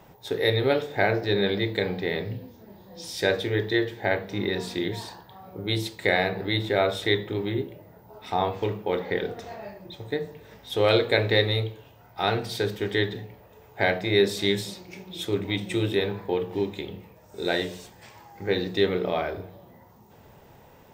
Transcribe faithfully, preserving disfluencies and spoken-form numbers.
So animal fats generally contain saturated fatty acids which can which are said to be harmful for health. Okay, soil containing unsaturated fatty acids should be chosen for cooking, like vegetable oil.